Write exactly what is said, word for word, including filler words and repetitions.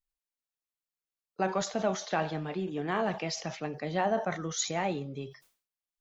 La costa d'Austràlia meridional aquesta flanquejada per l'Oceà Índic.